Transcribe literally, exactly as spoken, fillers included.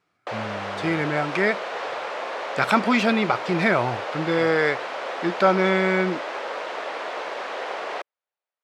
음. 제일 애매한 게 약한 포지션이 맞긴 해요. 근데 일단은